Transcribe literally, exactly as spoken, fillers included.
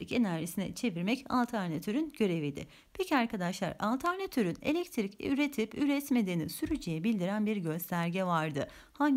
enerjisine çevirmek alternatörün göreviydi. Peki arkadaşlar, alternatörün elektrik üretip üretmediğini sürücüye bildiren bir gösterge vardı. Hangi